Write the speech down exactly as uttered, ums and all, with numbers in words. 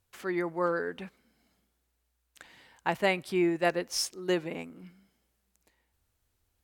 for your word. I thank you that it's living.